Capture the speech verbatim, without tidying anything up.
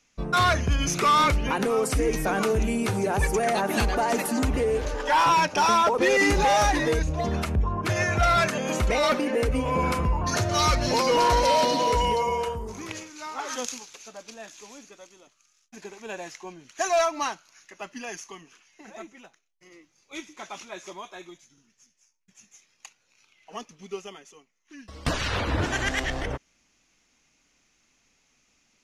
I know safe, I know leave you, I swear I feel by today. Oh baby, baby, baby, baby, Caterpillar is coming. Where is Caterpillar? The Caterpillar that is coming. Hello, young man. Caterpillar is coming. Caterpillar. Mm. If Caterpillar is coming, what are you going to do with it? With it? I want to bulldozer my son.